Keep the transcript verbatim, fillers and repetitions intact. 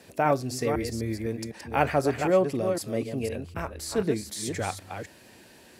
one thousand series movement and has a drilled lugs, making it an absolute strap.